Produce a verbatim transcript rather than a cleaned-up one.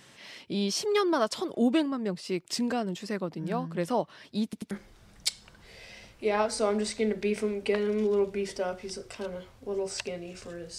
이 십 년마다 천오백만 명씩 증가하는 추세거든요. 음. 그래서 이 Yeah, so I'm just gonna beef him, get him a little beefed up. He's kind of a little skinny for his